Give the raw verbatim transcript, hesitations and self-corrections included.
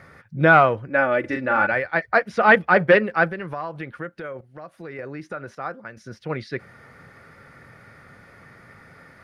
No, no, I did not. I, I, I so I've, I've been, I've been involved in crypto roughly, at least on the sidelines, since twenty sixteen.